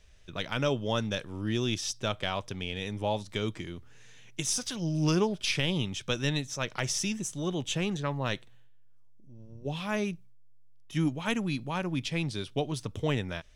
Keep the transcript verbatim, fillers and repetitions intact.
Like, I know one that really stuck out to me, and it involves Goku. It's such a little change, but then it's like I see this little change, and I'm like, why do why do we why do we change this? What was the point in that?